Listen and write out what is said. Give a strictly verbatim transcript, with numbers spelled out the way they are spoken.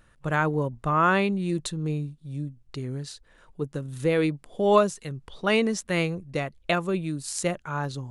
But I will bind you to me, you dearest, with the very poorest and plainest thing that ever you set eyes on.